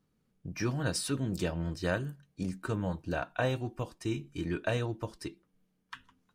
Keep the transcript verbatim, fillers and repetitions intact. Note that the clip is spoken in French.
Durant la Seconde Guerre mondiale, il commande la aéroportée et le aéroporté.